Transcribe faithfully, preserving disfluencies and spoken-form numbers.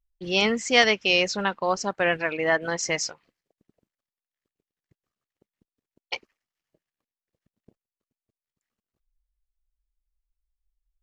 Ciencia de que es una cosa, pero en realidad no es eso.